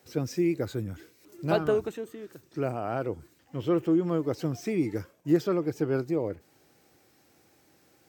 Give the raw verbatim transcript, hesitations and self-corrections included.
Educación cívica, señor. Nada ¿Falta más. Educación cívica? Claro. Nosotros tuvimos educación cívica y eso es lo que se perdió ahora.